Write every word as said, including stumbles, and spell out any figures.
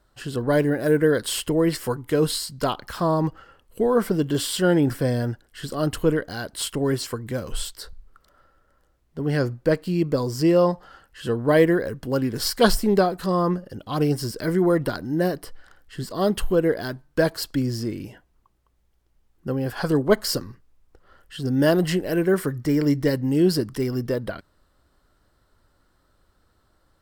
She's a writer and editor at stories for ghosts dot com. Horror for the discerning fan. She's on Twitter at storiesforghost. Then we have Becky Belzile. She's a writer at bloody disgusting dot com and audiences everywhere dot net. She's on Twitter at BexBZ. Then we have Heather Wixom. She's the managing editor for Daily Dead News at daily dead dot com.